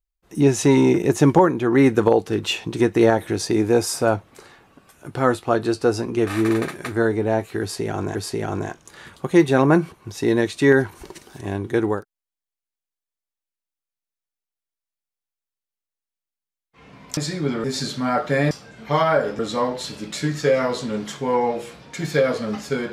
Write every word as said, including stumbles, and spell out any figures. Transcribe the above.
You see, it's important to read the voltage to get the accuracy. This uh, power supply just doesn't give you very good accuracy on that. See on that. Okay, gentlemen, see you next year, and good work. This is Mark Dan. Hi, results of the two thousand twelve two thousand thirteen